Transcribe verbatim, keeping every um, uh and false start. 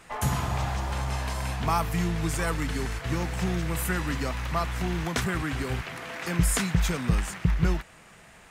My view was aerial, your crew inferior, my crew imperial. M C killers, milk